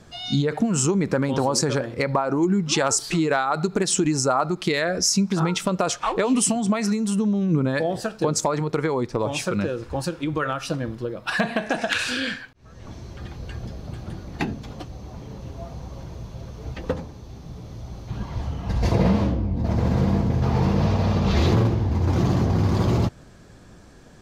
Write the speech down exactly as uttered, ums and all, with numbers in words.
E é com zoom também, com então, zoom ou seja, também. É barulho de Nossa. aspirado, pressurizado, que é simplesmente ah, fantástico. É um dos sons mais lindos do mundo, né? Com certeza. Quando se fala de motor V oito, é lógico, né? Com certeza, com certeza. E o burnout também é muito legal.